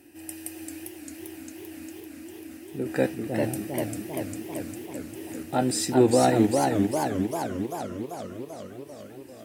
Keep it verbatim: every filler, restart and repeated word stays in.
Look at that. Unsupervised.